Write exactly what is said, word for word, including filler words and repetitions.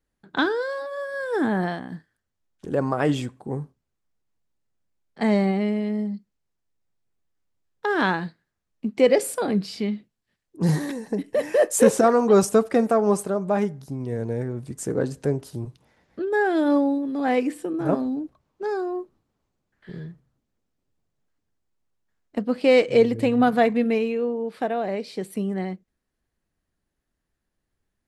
Ah! Ele é mágico. É... Ah, interessante. Você só não gostou porque ele tava mostrando a barriguinha, né? Eu vi que você gosta de tanquinho. Não, não é isso Não? não. Não. Hum, É porque ele tem uma vibe meio faroeste, assim, né?